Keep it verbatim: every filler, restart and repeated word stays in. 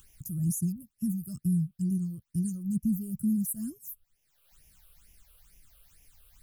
to racing? Have you got a, a little a little nippy vehicle yourself?